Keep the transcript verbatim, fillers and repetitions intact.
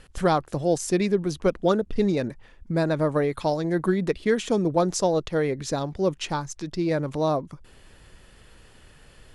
Throughout the whole city there was but one opinion. Men of every calling agreed that here shone the one solitary example of chastity and of love.